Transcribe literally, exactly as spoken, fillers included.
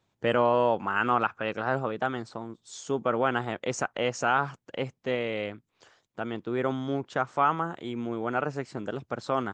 Pero, mano, las películas del Hobbit también son súper buenas. eh, Esa, esas, este, también tuvieron mucha fama y muy buena recepción de las personas.